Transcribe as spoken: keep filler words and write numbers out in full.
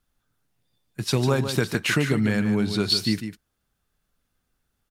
It's alleged that the trigger man was uh, Steve